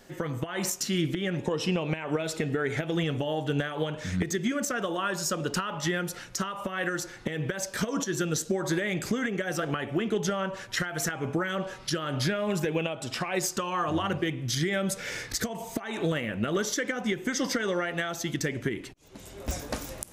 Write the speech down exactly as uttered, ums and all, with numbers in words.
from Vice T V, and of course, you know Matt Ruskin, very heavily involved in that one. Mm-hmm. It's a view inside the lives of some of the top gyms, top fighters, and best coaches in the sport today, including guys like Mike Winkeljohn, Travis Happer-Brown, John Jones. They went up to TriStar, a lot of big gyms. It's called Fightland. Now let's check out the official trailer right now so you can take a peek.